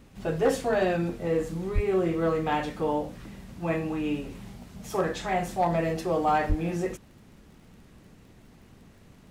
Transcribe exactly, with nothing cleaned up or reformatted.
So this room is really, really magical when we sort of transform it into a live music.